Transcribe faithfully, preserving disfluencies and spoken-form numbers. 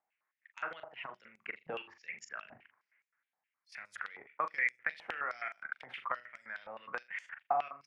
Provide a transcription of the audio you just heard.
I want to help them get those things done. Sounds great. Okay, thanks for uh, thanks for clarifying that a little bit. Um,